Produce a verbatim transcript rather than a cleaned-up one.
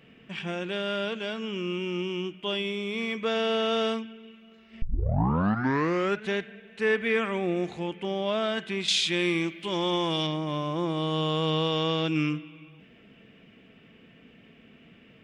حلالا طيبا ولا تتبعوا خطوات الشيطان